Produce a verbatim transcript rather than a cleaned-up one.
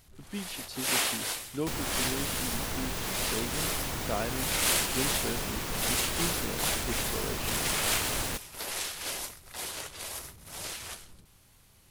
The beach activities, local tourism includes sailing, diving, windsurfing and scuba exploration.